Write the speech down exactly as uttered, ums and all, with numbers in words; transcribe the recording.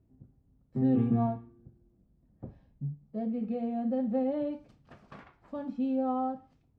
für immer. Denn wir gehen den Weg von hier